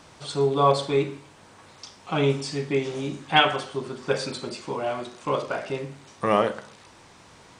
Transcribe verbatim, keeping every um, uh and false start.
So last week I need to be out of hospital for less than twenty-four hours before I was back in. Right.